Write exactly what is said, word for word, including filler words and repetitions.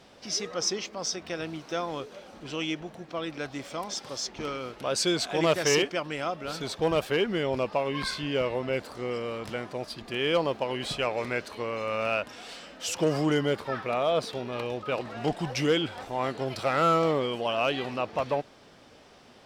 Ce qui s'est passé, je pensais qu'à la mi-temps, vous auriez beaucoup parlé de la défense parce que bah, c'est ce qu'on a fait. Assez perméable. Hein. C'est ce qu'on a fait, mais on n'a pas réussi à remettre euh, de l'intensité, on n'a pas réussi à remettre euh, ce qu'on voulait mettre en place. On, a, on perd beaucoup de duels en un contre un, euh, voilà, et on n'a pas d'en...